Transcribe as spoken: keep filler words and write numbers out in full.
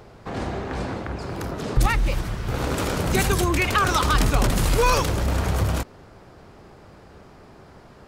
Whack it! Get the wounded out of the hot zone! Move!